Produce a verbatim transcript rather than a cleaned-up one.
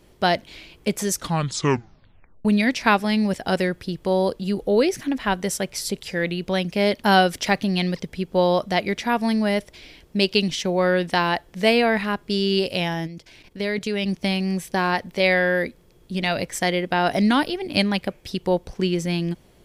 but it's this concept. When you're traveling with other people, you always kind of have this like security blanket of checking in with the people that you're traveling with, making sure that they are happy and they're doing things that they're, you know, excited about, and not even in like a people pleasing